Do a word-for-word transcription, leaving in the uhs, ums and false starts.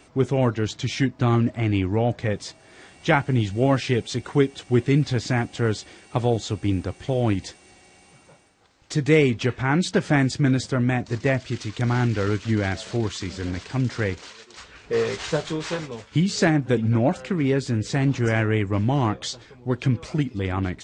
with orders to shoot down any rocket. Japanese warships equipped with interceptors have also been deployed. Today, Japan's defense minister met the deputy commander of U S forces in the country. He said that North Korea's incendiary remarks were completely unacceptable.